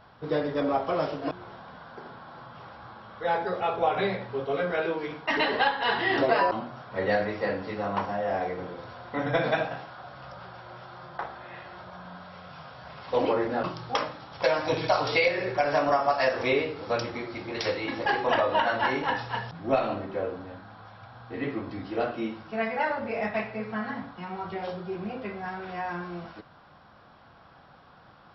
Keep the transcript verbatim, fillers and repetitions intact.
Jangan jam delapan langsung. Aku aku aneh, botolnya melu nih. Bayar lisensi sama saya gitu. Komporinnya. Yang tujuh tak usir karena saya merapat R W, bukan dipilih jadi jadi pembangunan di buang di dalamnya. Jadi belum diuji lagi. Kira-kira lebih efektif mana yang model begini dengan yang